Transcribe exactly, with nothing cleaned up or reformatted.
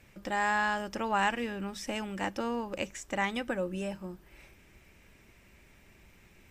otra, de otro barrio, no sé, un gato extraño pero viejo.